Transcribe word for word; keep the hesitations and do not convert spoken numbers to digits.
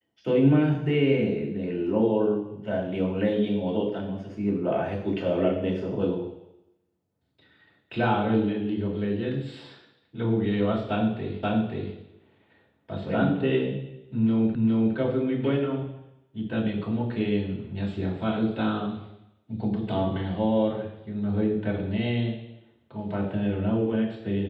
Soy más de, de LOL, o sea, League of Legends o Dota, no sé si lo has escuchado hablar de esos juegos. Claro, el, el League of Legends lo jugué bastante, bastante, Bueno, bastante. Nu- nunca fui muy bueno y también como que me hacía falta un computador mejor y un mejor internet, como para tener una buena experiencia.